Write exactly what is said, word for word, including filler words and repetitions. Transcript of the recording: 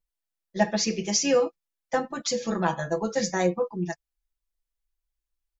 La precipitació tant pot ser formada de gotes d'aigua com de calç.